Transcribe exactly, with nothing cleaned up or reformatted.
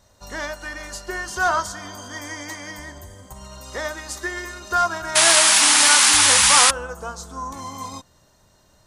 Qué tristeza sin fin, qué distinta venecia si me faltas tú.